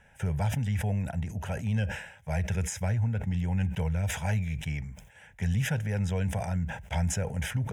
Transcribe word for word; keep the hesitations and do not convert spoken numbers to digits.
für Waffenlieferungen an die Ukraine weitere zweihundert Millionen Dollar freigegeben. Geliefert werden sollen vor allem Panzer und Flugabwehr.